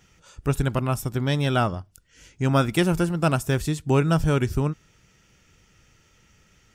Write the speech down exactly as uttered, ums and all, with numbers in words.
προς την επαναστατημένη Ελλάδα. Οι ομαδικές αυτές μεταναστεύσεις μπορεί να θεωρηθούν